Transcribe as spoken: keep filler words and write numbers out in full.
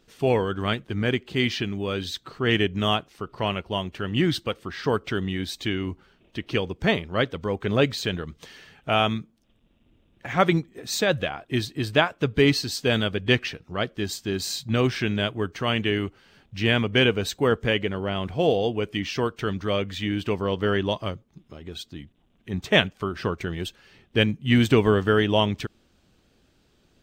forward, right, the medication was created not for chronic long-term use, but for short-term use to to kill the pain, right, the broken leg syndrome. Um, having said that, is is that the basis then of addiction, right? This this notion that we're trying to jam a bit of a square peg in a round hole with these short-term drugs used over a very long, uh, I guess the intent for short-term use, then used over a very long term.